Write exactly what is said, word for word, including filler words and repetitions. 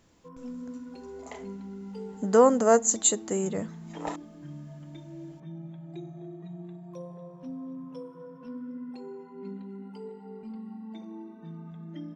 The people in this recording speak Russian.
дон двадцать четыре